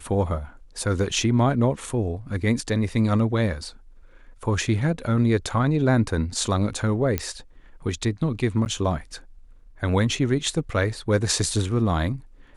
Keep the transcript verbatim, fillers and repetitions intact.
for her, so that she might not fall against anything unawares, for she had only a tiny lantern slung at her waist, which did not give much light. And when she reached the place where the sisters were lying,